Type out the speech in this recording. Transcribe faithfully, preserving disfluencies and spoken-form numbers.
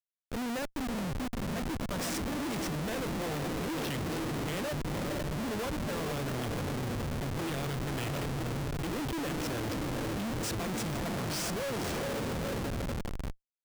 I mean, that can be like serious medical imaging, can it? You know what, Carolina Reaper? Complete out information. The internet says, eat spicy peppers slowly.